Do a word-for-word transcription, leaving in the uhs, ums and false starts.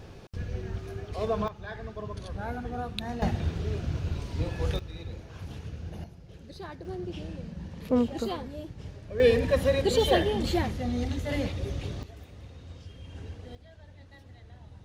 ಹೌದಮ್ಮ ಫ್ಲಾಗ್ ಅನ್ನು ಬರಬೇಕು ಫ್ಲಾಗ್ ಅನ್ನು ಬರೋ ಮೇಲೆ ನೀವು ಫೋಟೋ ತೆಗೀರಿ ದೃಶ್ಯ ಅಡ್ಡ ಬಂದಿದೆ ದೃಶ್ಯ ಅವೇ ಏನಕ್ಕೆ ಸರಿ ದೃಶ್ಯ ಸರಿ ದೃಶ್ಯ ಏನಕ್ಕೆ ಸರಿ